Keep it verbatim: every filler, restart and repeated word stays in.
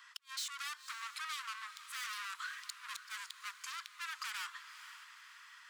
年収があっても去年はまあ経済をばっかりとかっていうところから